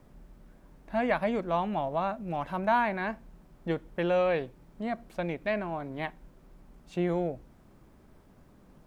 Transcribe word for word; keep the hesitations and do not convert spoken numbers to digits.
ถ้าอยากให้หยุดร้องหมอว่าหมอทำได้นะหยุดไปเลยเงียบสนิทแน่นอนเงี้ยชิล